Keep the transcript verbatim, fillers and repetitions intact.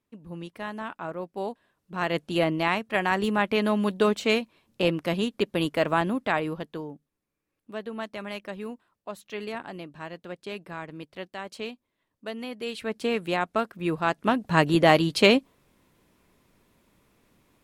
ભૂમિકાના આરોપો ભારતીય ન્યાય પ્રણાલી માટેનો મુદ્દો છે એમ કહી ટિપ્પણી કરવાનું ટાળ્યું હતું. વધુમાં તેમણે કહ્યું, ઓસ્ટ્રેલિયા અને ભારત વચ્ચે ગાઢ મિત્રતા છે. બંને દેશ વચ્ચે વ્યાપક વ્યૂહાત્મક ભાગીદારી છે.